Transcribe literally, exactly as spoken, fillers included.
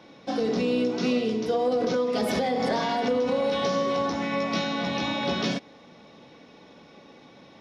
Coi bimbi intorno che aspettano